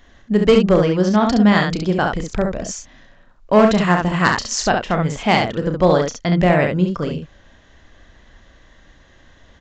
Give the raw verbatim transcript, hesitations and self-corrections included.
The big bully was not a man to give up his purpose, or to have the hat swept from his head with a bullet and bear it meekly.